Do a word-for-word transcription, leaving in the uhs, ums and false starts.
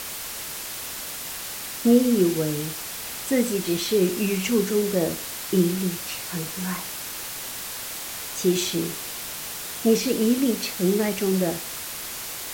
你以为自己只是宇宙中的一粒尘埃，其实你是一粒尘埃中的